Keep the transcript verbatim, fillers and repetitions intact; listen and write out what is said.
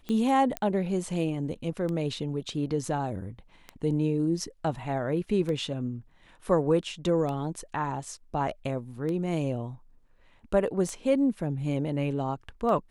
He had under his hand the information which he desired, the news of Harry Feversham, for which Durrance asked by every mail. But it was hidden from him in a locked book,